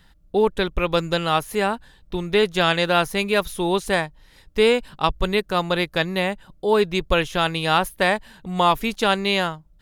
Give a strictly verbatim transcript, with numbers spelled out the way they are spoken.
Hotel प्रबंधन आसेआ तुं'दे जाने दा असें गी अफसोस ऐ ते अपने कमरे कन्नै होई दी परेशानी आस्तै माफी चाह्न्ने आं।